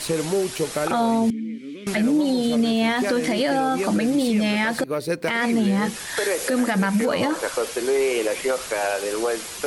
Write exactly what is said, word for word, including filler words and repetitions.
Ờ, bánh mì nè, tôi thấy uh, có bánh mì nè, cơm ăn nè, cơm gà bà bụi á.